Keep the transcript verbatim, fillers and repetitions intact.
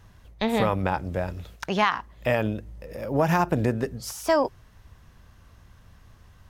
mm-hmm. from Matt and Ben. Yeah. And what happened? Did the... So